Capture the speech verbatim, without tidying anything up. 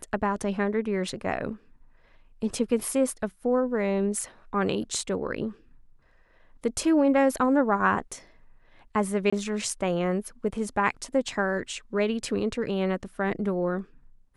about a hundred years ago, and to consist of four rooms on each story. The two windows on the right, as the visitor stands with his back to the church, ready to enter in at the front door,